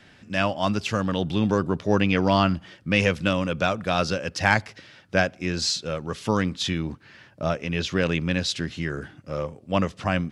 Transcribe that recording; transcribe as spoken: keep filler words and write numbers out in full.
Now on the terminal, Bloomberg reporting Iran may have known about Gaza attack. That is uh, referring to uh, an Israeli minister here. Uh, one of Prime